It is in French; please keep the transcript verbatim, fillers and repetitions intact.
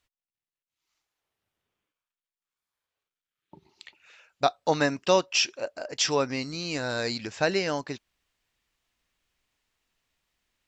Bah, en même temps, Ch- euh, Tchouaméni, euh, il le fallait en quelque